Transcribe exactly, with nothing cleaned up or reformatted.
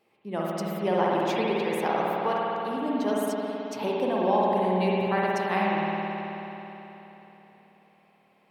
you know, to feel like you've triggered yourself, but even just taking a walk in a new part of town,